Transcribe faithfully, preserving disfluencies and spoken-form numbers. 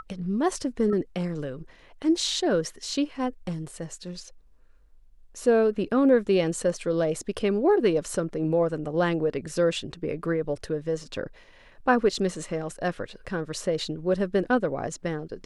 It must have been an heirloom and shows that she had ancestors. So the owner of the ancestral lace became worthy of something more than the languid exertion to be agreeable to a visitor, by which Missus Hale's effort at conversation would have been otherwise bounded.